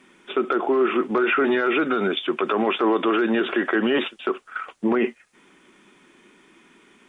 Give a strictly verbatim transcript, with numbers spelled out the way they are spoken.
Это такой уж большой неожиданностью, потому что вот уже несколько месяцев мы